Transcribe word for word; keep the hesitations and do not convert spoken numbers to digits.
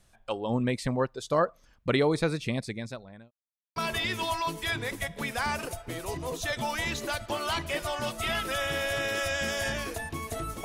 alone makes him worth the start, but he always has a chance against Atlanta. Marido lo tiene que cuidar, pero no sea egoísta con la que no lo tiene.